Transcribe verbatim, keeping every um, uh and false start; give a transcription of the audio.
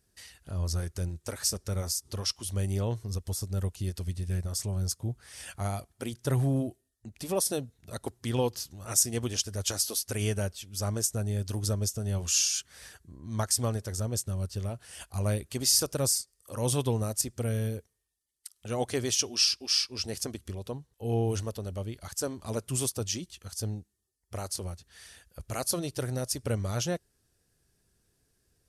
Naozaj ten trh sa teraz trošku zmenil, za posledné roky je to vidieť aj na Slovensku. A pri trhu ty vlastne ako pilot asi nebudeš teda často striedať zamestnanie, druh zamestnania už maximálne tak zamestnávateľa, ale keby si sa teraz rozhodol na Cypre, že OK, vieš čo, už, už, už nechcem byť pilotom, už ma to nebaví a chcem ale tu zostať žiť a chcem pracovať. Pracovný trh na Cypre máš nejak?